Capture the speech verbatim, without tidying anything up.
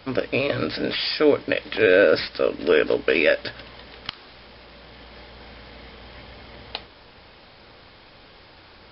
the ends and shorten it just a little bit.